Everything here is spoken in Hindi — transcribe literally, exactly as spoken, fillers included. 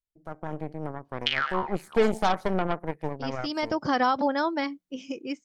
क्वांटिटी नमक पड़ेगा तो उसके हिसाब से नमक रख लेना। इसी में तो खराब हो ना मैं इस